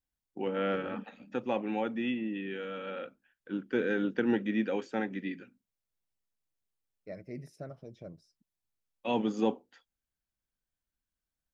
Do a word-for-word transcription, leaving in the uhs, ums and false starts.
وهتطلع بالمواد دي آه، الت- الترم الجديد او السنه الجديده. يعني تعيد السنه في عين شمس؟ اه بالظبط.